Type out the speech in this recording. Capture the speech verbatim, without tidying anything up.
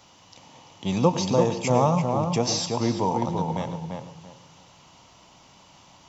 It looks like a child who just scribbled on the map.